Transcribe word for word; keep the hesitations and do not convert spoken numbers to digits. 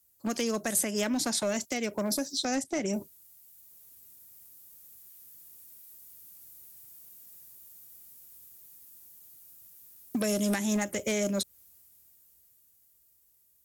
como te digo, perseguíamos a Soda Stereo. ¿Conoces a Soda Stereo? Bueno, imagínate, eh, nosotros